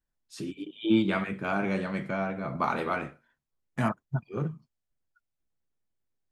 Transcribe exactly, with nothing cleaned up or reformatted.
Sí, ya me carga, ya me carga. Vale, vale. Navegador.